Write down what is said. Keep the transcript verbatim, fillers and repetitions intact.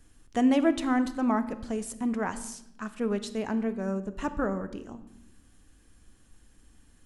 Then they return to the marketplace and rest, after which they undergo the pepper ordeal.